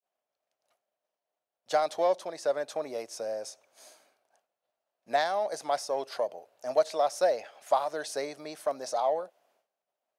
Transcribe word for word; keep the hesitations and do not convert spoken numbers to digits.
John twelve, twenty-seven and twenty-eight says, now is my soul troubled, and what shall I say? Father, save me from this hour.